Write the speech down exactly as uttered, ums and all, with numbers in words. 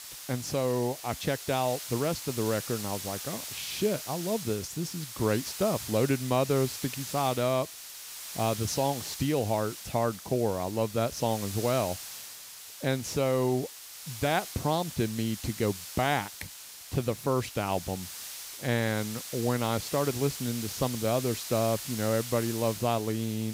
And so I checked out the rest of the record, and I was like, oh, shit, I love this. This is great stuff. Loaded Mother, Sticky Side Up. Uh, the song Steelheart's hardcore. I love that song as well. And so that prompted me to go back to the first album. And when I started listening to some of the other stuff, you know, Everybody Loves Eileen,